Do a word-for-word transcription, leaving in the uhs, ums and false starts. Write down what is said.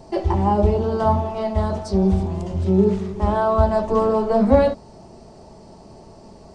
I waited long enough to find you. I wanna pull all the hurt